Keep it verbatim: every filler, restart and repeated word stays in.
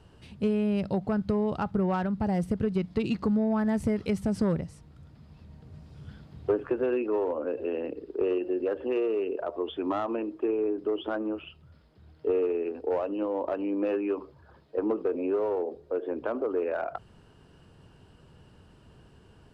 eh, o cuánto aprobaron para este proyecto y cómo van a hacer estas obras. Pues que te digo, eh, eh, desde hace aproximadamente dos años eh, o año, año y medio hemos venido presentándole a